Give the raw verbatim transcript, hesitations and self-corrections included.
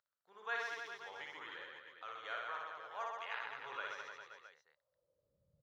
কোনোবাই চিঠিত বমি কৰিলে আৰু ইয়াৰ পৰা বৰ বেয়া গোন্ধ ওলাইছে।